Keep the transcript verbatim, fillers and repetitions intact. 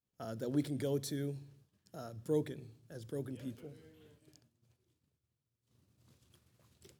uh, that we can go to uh, broken, as broken people.